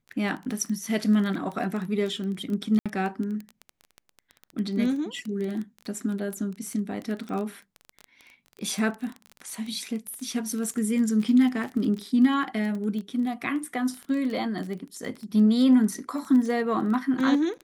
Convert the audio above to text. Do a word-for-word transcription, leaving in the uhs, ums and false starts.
Ja, das müß- hätte man dann auch einfach wieder schon im Kindergarten und in der Mhm. Grundschule, dass man da so ein bisschen weiter drauf. Ich habe, was habe ich letztens? Ich habe sowas gesehen, so einen Kindergarten in China, äh, wo die Kinder ganz, ganz früh lernen. Also gibt's, äh, die, die nähen und sie kochen selber und machen alles. Mhm.